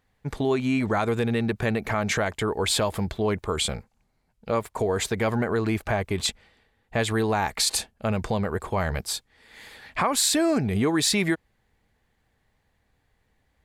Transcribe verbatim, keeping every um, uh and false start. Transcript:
employee rather than an independent contractor or self-employed person. Of course, the government relief package has relaxed unemployment requirements. How soon you'll receive your